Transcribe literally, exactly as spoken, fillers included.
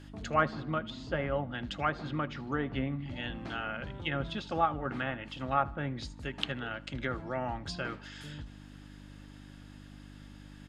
twice as much sail and twice as much rigging, and uh, you know, it's just a lot more to manage and a lot of things that can uh, can go wrong. So